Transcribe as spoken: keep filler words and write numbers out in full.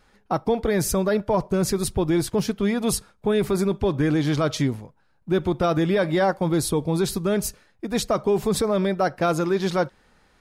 a compreensão da importância dos poderes constituídos, com ênfase no poder legislativo. O deputado Eli Aguiar conversou com os estudantes e destacou o funcionamento da Casa Legislativa.